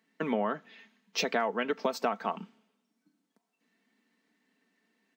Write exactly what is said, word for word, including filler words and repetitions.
learn more, check out render plus dot com.